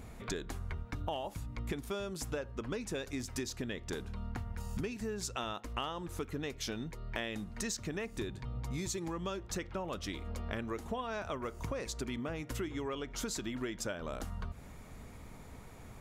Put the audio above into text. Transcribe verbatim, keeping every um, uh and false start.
Off confirms that the meter is disconnected. Meters are armed for connection and disconnected using remote technology and require a request to be made through your electricity retailer.